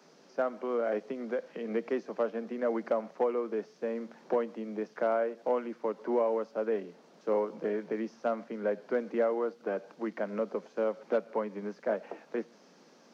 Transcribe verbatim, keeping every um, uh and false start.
example, I think that in the case of Argentina, we can follow the same point in the sky only for two hours a day. So there, there is something like twenty hours that we cannot observe that point in the sky. It's